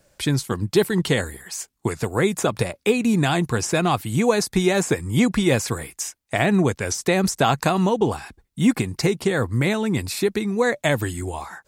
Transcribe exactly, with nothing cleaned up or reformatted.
Options from different carriers, with rates up to eighty-nine percent off U S P S and U P S rates. And with the Stamps dot com mobile app, you can take care of mailing and shipping wherever you are.